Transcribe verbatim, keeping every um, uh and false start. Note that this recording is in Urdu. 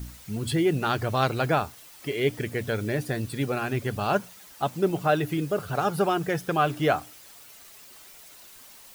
مجھے یہ ناگوار لگا کہ ایک کرکٹر نے سنچری بنانے کے بعد اپنے مخالفین پر خراب زبان کا استعمال کیا۔